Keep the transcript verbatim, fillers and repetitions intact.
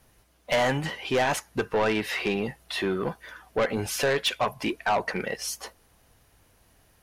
And he asked the boy if he, too, were in search of the alchemist.